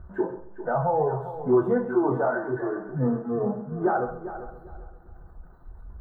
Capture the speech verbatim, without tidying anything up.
就然后有些植物下就是那那种亚的亚的。